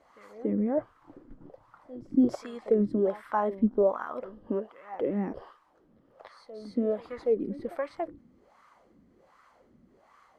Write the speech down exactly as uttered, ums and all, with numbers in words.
There we are. As you can see, there's only five people allowed. Yeah. So here's what I do. So first I